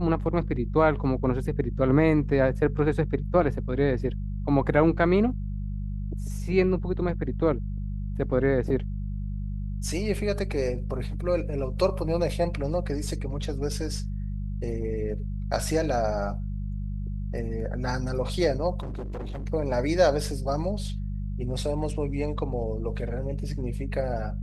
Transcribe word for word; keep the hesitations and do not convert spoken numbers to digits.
como una forma espiritual, como conocerse espiritualmente, hacer procesos espirituales, se podría decir, como crear un camino siendo un poquito más espiritual, se podría decir. Sí, fíjate que, por ejemplo, el, el autor ponía un ejemplo, ¿no? Que dice que muchas veces eh, hacía la, eh, la analogía, ¿no? Con que, por ejemplo, en la vida a veces vamos y no sabemos muy bien como lo que realmente significa